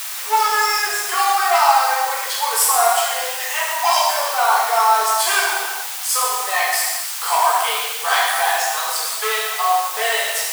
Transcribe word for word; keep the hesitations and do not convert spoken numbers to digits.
What is going on, everybody? twenty-five Training, and welcome back, guys, to some next car game wreck fest. Now, this has been a minute